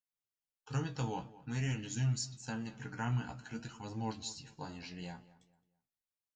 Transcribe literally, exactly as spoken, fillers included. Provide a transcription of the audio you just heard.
Кроме того, мы реализуем специальные программы открытых возможностей в плане жилья.